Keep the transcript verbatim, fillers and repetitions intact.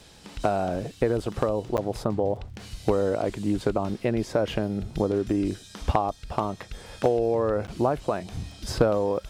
Uh, it is a pro level cymbal where I could use it on any session, whether it be pop, punk, or live playing. So